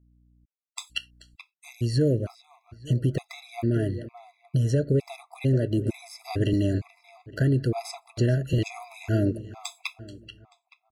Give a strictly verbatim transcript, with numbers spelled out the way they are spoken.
Eizooba empita y'amaani neza kuba etakurenga diguri abiri n'emwe kandi nitubaasa kugira enjura mpango.